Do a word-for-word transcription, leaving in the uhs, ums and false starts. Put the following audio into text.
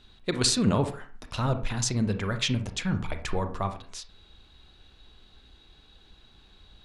It was soon over, the cloud passing in the direction of the turnpike toward Providence.